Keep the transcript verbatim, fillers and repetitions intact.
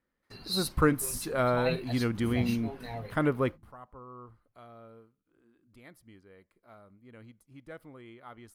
This is Prince, uh, you know, doing kind of like proper uh, dance music. Um, you know, he he definitely, obviously,